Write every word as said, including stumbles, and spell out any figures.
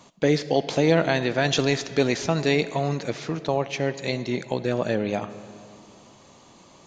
Baseball player and evangelist Billy Sunday owned a fruit orchard in the Odell area.